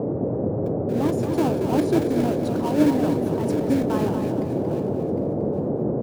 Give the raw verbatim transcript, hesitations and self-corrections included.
Moscow also promotes column health as a prebiotic.